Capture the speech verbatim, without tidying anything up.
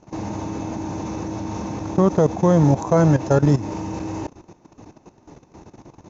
кто такой мухаммед али